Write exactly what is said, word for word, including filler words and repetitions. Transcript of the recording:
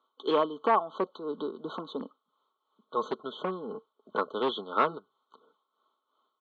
et à l'État en fait de, de fonctionner. Dans cette notion d'intérêt général,